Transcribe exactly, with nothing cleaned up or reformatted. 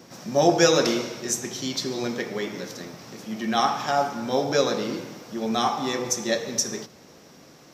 Mobility is the key to Olympic weightlifting. If you do not have mobility, you will not be able to get into the